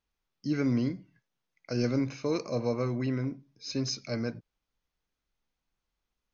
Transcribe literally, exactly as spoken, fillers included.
Even me, I haven't thought of other women since I met.